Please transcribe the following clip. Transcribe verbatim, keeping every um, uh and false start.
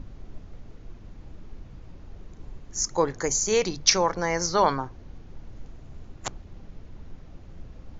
сколько серий черная зона